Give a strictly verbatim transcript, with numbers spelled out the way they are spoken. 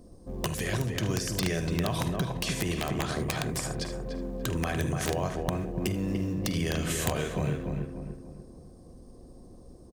Und während du es dir noch bequemer machen kannst, du meinen Worten in dir folgen.